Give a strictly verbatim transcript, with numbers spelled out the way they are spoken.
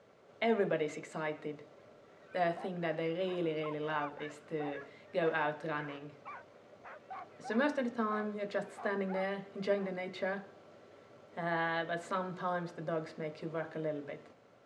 Everybody's excited. The thing that they really, really love is to go out running. So most of the time you're just standing there, enjoying the nature, uh, but sometimes the dogs make you work a little bit.